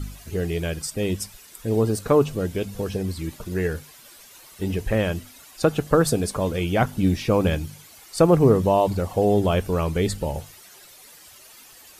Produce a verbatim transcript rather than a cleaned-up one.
here in the United States, and was his coach for a good portion of his youth career. In Japan, such a person is called a Yakkyu Shonen, someone who revolves their whole life around baseball.